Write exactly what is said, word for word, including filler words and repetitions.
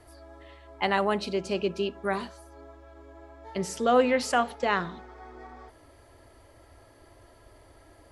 And I want you to take a deep breath and slow yourself down.